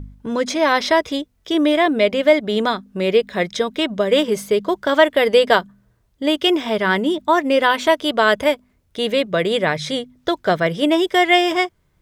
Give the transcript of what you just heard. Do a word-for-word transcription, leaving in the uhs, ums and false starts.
मुझे आशा थी कि मेरा मेडी-वेल बीमा मेरे खर्चों के बड़े हिस्से को कवर कर देगा, लेकिन हैरानी और निराशा की बात है कि वे बड़ी राशि तो कवर ही नहीं कर रहे हैं।